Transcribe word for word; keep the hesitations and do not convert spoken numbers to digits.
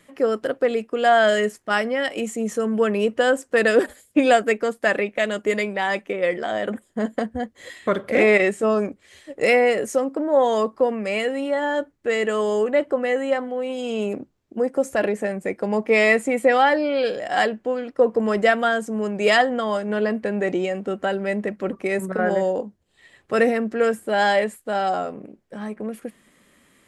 que otra película de España y sí son bonitas, pero las de Costa Rica no tienen nada que ver, la verdad. ¿Por qué? Eh, son, eh, son como comedia, pero una comedia muy, muy costarricense. Como que si se va al, al público como ya más mundial, no, no la entenderían totalmente, porque es Vale. como, por ejemplo, está esta, ay, ¿cómo es que